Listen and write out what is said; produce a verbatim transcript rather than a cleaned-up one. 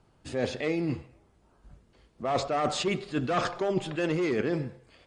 Vers één, waar staat, ziet, de dag komt den Heere,